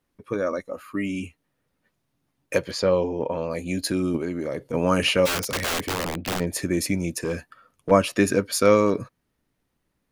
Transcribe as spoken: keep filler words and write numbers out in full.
put out like a free episode on like YouTube. It'd be like the one show. It's like, if you want to get into this, you need to watch this episode.